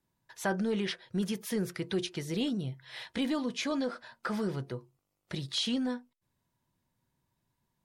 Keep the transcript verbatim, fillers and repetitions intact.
С одной лишь медицинской точки зрения привел ученых к выводу: причина